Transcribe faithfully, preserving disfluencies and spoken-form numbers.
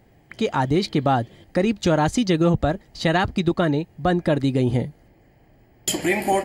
के आदेश के बाद करीब चौरासी जगहों पर शराब की दुकानें बंद कर दी गई हैं। Supreme court